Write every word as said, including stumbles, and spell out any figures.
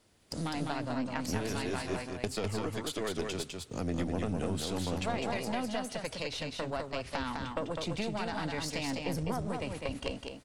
Mind-boggling, absolutely mind-boggling. It's a horrific story that just, just I mean, you want to know so much. Right, there's no justification for what they found, but what you do want to understand is what were they thinking?